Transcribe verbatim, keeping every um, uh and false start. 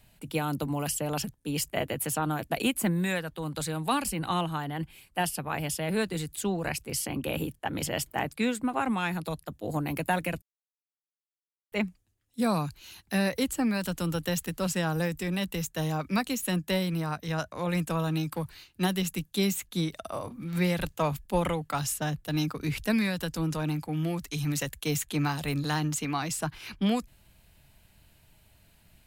Marttikin antoi mulle sellaiset pisteet, että se sanoi, että itse myötätuntosi on varsin alhainen tässä vaiheessa ja hyötyisit suuresti sen kehittämisestä. Että kyllä mä varmaan ihan totta puhun, enkä tällä kertaa. Joo, itsemyötätuntotesti tosiaan löytyy netistä ja mäkin sen tein ja, ja olin tuolla niin kuin nätisti keskivertoporukassa, että niin kuin yhtä myötätuntoinen kuin muut ihmiset keskimäärin länsimaissa, mutta